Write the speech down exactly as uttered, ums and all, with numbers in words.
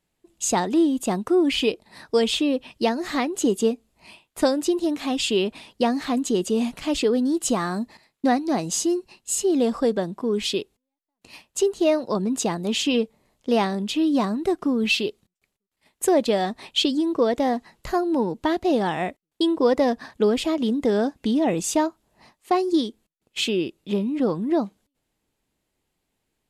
小丽讲故事，我是杨涵姐姐。从今天开始，杨涵姐姐开始为你讲暖暖心系列绘本故事。今天我们讲的是两只羊的故事，作者是英国的汤姆·巴贝尔，英国的罗莎琳德·比尔肖，翻译是任蓉蓉。